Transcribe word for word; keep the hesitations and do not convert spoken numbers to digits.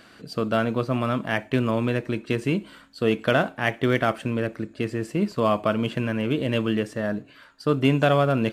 So దానికోసం మనం active now మీద క్లిక్ చేసి సో ఇక్కడ యాక్టివేట్ ఆప్షన్ మీద క్లిక్ చేసేసి సో ఆ పర్మిషన్ అనేవి ఎనేబుల్ చేసేయాలి. సో దీని తర్వాత నెక్స్ట్